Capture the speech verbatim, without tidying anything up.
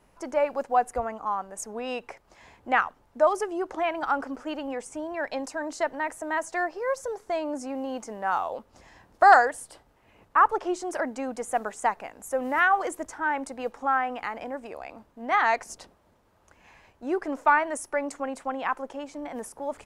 To date with what's going on this week. Now, those of you planning on completing your senior internship next semester, here are some things you need to know. First, applications are due December second, so now is the time to be applying and interviewing. Next, you can find the Spring twenty twenty application in the School of